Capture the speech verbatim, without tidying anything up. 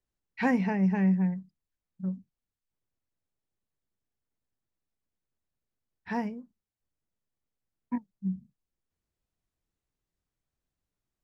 はいはいはいはい。うん、はい。うん、